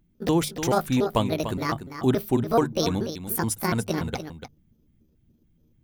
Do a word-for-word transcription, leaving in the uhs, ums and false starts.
സന്തോഷ് ട്രോഫിയിൽ പങ്കെടുക്കുന്ന ഒരു ഫുട്ബോൾ ടീമും സംസ്ഥാനത്തിനുണ്ട്.